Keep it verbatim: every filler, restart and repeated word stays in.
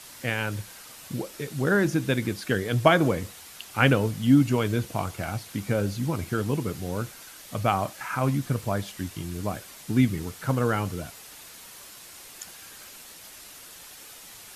And wh- where is it that it gets scary? And by the way, I know you joined this podcast because you want to hear a little bit more about how you can apply streaking in your life. Believe me, we're coming around to that.